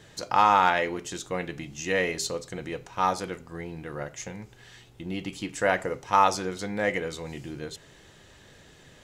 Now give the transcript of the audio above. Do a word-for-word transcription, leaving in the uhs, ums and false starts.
I, which is going to be J, so it's going to be a positive green direction. You need to keep track of the positives and negatives when you do this.